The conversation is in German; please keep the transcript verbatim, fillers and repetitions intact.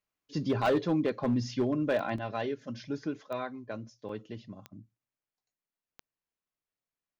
Ich möchte die Haltung der Kommission bei einer Reihe von Schlüsselfragen ganz deutlich machen.